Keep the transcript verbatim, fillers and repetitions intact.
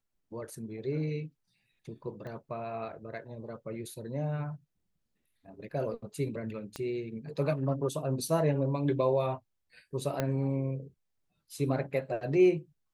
buat sendiri, cukup berapa, ibaratnya berapa usernya. Nah, mereka launching, berani launching. Atau kan memang perusahaan besar yang memang di bawah perusahaan si market tadi